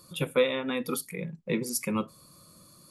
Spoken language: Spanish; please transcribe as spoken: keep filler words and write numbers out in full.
noche fea, hay otros que hay veces que no.